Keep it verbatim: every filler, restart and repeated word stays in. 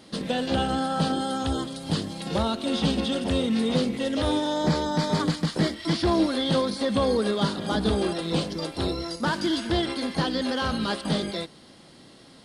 Bella, ma che ci giordini in terma, se ti scioli o se voli va padone in giorni, ma che sberti in tale mramma spente.